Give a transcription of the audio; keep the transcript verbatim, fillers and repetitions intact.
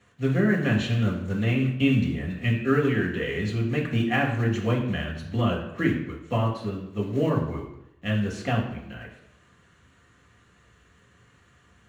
The very mention of the name Indian in earlier days would make the average white man's blood creep with thoughts of the war whoop and the scalping knife.